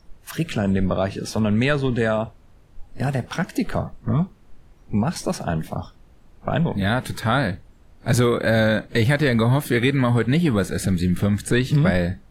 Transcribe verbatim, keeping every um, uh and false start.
Frickler in dem Bereich ist, sondern mehr so der, ja, der Praktiker. Ne? Du machst das einfach. Beeindruckend. Ja, total. Also, äh, ich hatte ja gehofft, wir reden mal heute nicht über das S M siebenundfünfzig, mhm. weil